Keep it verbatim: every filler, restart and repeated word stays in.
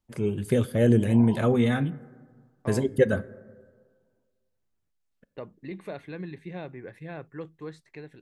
اللي فيها الخيال العلمي القوي يعني. فزي اه. كده. طب ليك في افلام اللي فيها بيبقى فيها بلوت تويست كده في